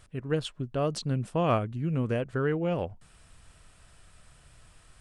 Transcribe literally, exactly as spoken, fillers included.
It rests with Dodson and Fogg. You know that very well.